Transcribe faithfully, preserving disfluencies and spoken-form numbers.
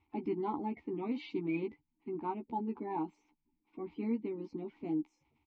I did not like the noise she made, and got upon the grass, for here there was no fence.